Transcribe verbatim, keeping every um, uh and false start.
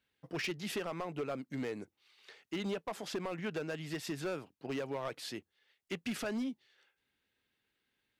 approcher différemment de l'âme humaine. Et il n'y a pas forcément lieu d'analyser ses œuvres pour y avoir accès. Épiphanie